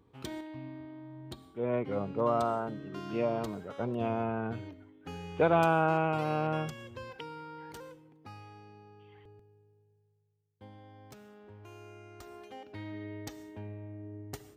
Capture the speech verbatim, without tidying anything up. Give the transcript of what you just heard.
Oke kawan-kawan, ini dia masakannya. Cara